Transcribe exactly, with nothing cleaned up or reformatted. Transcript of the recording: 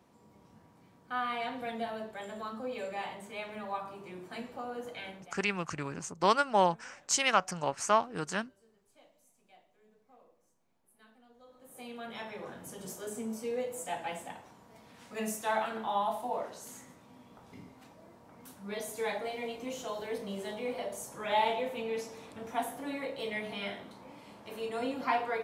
Hi, I'm Brenda with Brenda Blanco Yoga, and today I'm going to walk you through plank pose and 그림을 그리고 있었어. 너는 뭐 취미 같은 거 없어? 요즘? those are the tips to get through the pose. It's not going to look the same on everyone, so just listen to it step by step. We're going to start on all fours. Wrists directly underneath your shoulders, knees under your hips, spread your fingers and press through your inner hand. If you know you hyper